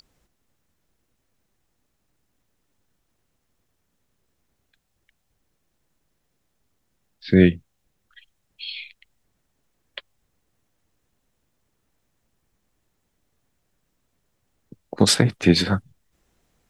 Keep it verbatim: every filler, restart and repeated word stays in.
Sei. Com certeza.